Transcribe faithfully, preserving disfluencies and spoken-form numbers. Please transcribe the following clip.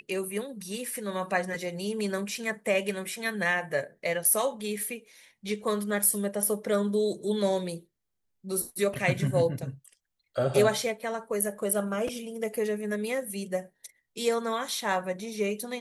Eu vi um GIF numa página de anime, não tinha tag, não tinha nada. Era só o GIF de quando Natsume tá soprando o nome dos yokai de volta. Eu Aham. achei aquela coisa a coisa mais linda que eu já vi na minha vida. E eu não achava de jeito